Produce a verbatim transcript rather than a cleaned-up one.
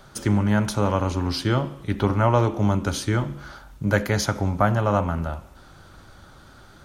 testimoniança de la resolució i torneu la documentació de què s'acompanya la demanda.